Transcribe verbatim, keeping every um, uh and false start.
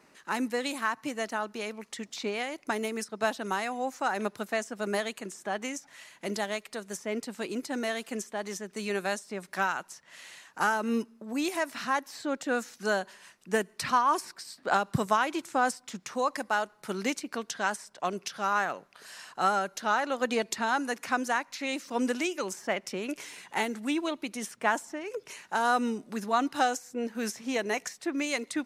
I'm very happy that I'll be able to chair it. My name is Roberta Meyerhofer. I'm a professor of American Studies and director of the Center for Inter-American Studies at the University of Graz. Um, we have had sort of the, the tasks uh, provided for us to talk about political trust on trial. Uh, trial, already a term that comes actually from the legal setting, and we will be discussing um, with one person who's here next to me and two